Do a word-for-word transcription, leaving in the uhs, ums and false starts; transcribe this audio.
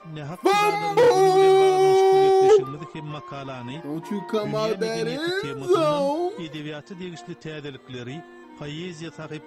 Don't you come out that end zone. Edebiyatı değişli teğdelikleri, poeziya sahip